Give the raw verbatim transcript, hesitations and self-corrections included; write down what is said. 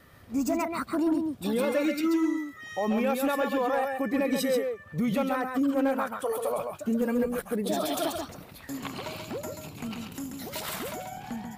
দুইজনে ভাগ করে নি নিয়ে দেখেছি ও মিয়া শোনা ভাই ওরা এক কোটি না কিসে দুইজন না তিনজনের ভাগ চলো চলো তিনজনে মিলে ভাগ করে নি